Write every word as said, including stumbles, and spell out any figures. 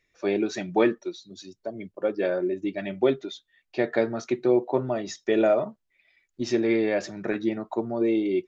fue de los envueltos. No sé si también por allá les digan envueltos, que acá es más que todo con maíz pelado y se le hace un relleno como de